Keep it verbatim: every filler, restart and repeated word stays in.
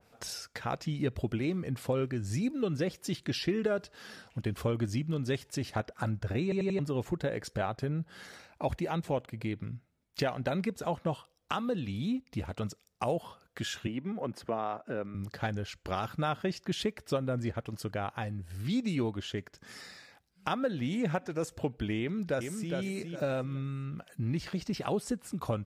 Kathi ihr Problem in Folge siebenundsechzig geschildert und in Folge siebenundsechzig hat Andrea, unsere Futterexpertin, auch die Antwort gegeben. Tja, und dann gibt's auch noch Amelie, die hat uns auch geschrieben und zwar ähm, keine Sprachnachricht geschickt, sondern sie hat uns sogar ein Video geschickt. Amelie hatte das Problem, dass sie, dass sie ähm, nicht richtig aussitzen konnte.